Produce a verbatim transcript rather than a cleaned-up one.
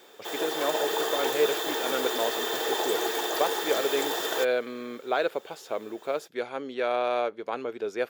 Später ist mir auch aufgefallen, hey, da spielt einer mit Maus und Tastatur. Was wir allerdings ähm, leider verpasst haben, Lukas, wir haben ja, wir waren mal wieder sehr